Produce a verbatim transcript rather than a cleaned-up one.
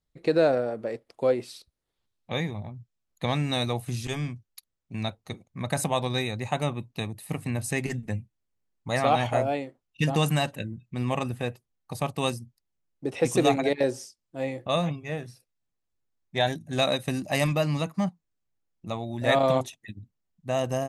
كده بقت كويس. ايوه. كمان لو في الجيم، انك مكاسب عضليه دي حاجه بت... بتفرق في النفسيه جدا، بعيدا عن اي صح، حاجه. ايوه شلت صح. وزن اتقل من المره اللي فاتت، كسرت وزن. دي بتحس كلها حاجات. بانجاز، ايوه. اه، انجاز. يعني لا، في الايام بقى الملاكمه، لو لعبت اه. ماتش كده، ده ده